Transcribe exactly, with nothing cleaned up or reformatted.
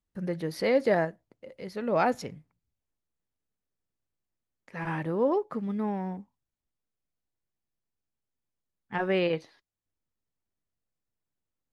Donde yo sé, ya eh, eso lo hacen. Claro, ¿cómo no? A ver,